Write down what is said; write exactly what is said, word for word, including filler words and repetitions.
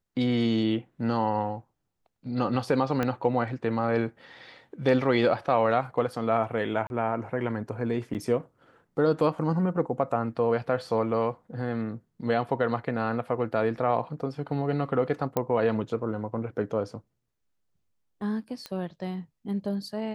y no, no, no sé más o menos cómo es el tema del, del ruido hasta ahora, cuáles son las reglas, la- los reglamentos del edificio, pero de todas formas no me preocupa tanto, voy a estar solo, em, voy a enfocar más que nada en la facultad y el trabajo, entonces como que no creo que tampoco haya mucho problema con respecto a eso. Ah, qué suerte. Entonces,